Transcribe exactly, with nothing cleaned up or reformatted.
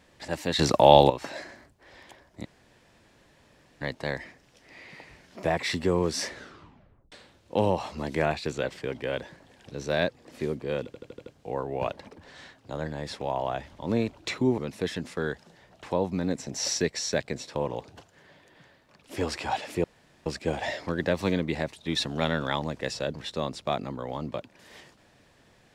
That fish is all of right there. Back she goes. Oh my gosh, does that feel good? Does that feel good or what? Another nice walleye. Only two of them fishing for twelve minutes and six seconds total. Feels good. Feels good. We're definitely going to be have to do some running around. Like I said, we're still on spot number one, but